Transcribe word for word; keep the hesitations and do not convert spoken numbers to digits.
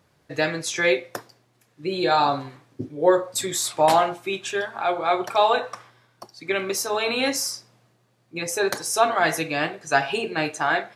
demonstrate the um, warp to spawn feature, I, I would call it. So you go to miscellaneous, you're going to set it to sunrise again, because I hate nighttime.